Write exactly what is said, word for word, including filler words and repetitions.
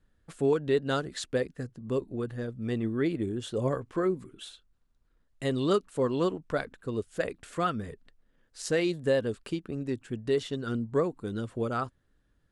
Ford did not expect that the book would have many readers or approvers, and looked for little practical effect from it, save that of keeping the tradition unbroken of what I